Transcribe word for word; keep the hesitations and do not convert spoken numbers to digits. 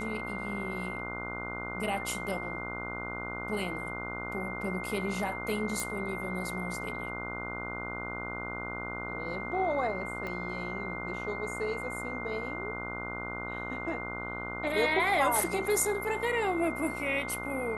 e gratidão plena por, pelo que ele já tem disponível nas mãos dele. É boa essa aí, hein? Deixou vocês assim bem... É, eu fiquei pensando pra caramba, porque, tipo,